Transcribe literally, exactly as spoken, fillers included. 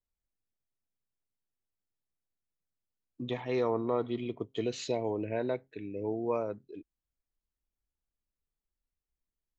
دي حقيقة والله، دي اللي كنت لسه هقولها لك اللي هو